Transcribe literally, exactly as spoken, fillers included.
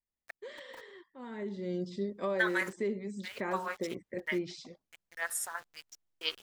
Ai, gente, Não, olha, mas serviço de bem casa é ótimo, tri- é né? triste. Engraçado isso.